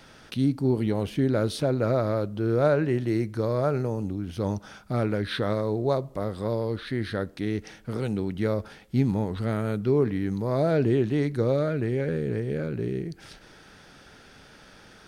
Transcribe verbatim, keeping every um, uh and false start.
qui courions sur la salade, allez les gars, allons-nous-en à l'achat ou à Para, chez Jacquet, Renaudia, il mangera un doluma, allez les gars, allez, allez, allez.